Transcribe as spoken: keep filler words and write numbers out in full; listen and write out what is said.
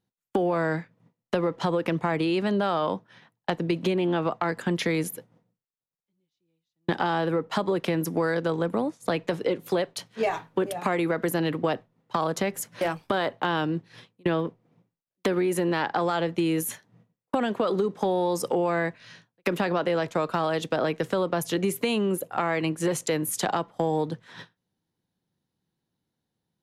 for the Republican Party, even though at the beginning of our country's uh, the Republicans were the liberals, like the, it flipped, yeah, which yeah. party represented what politics. Yeah. But, um, you know, the reason that a lot of these quote unquote loopholes, or like I'm talking about the Electoral College, but like the filibuster, these things are in existence to uphold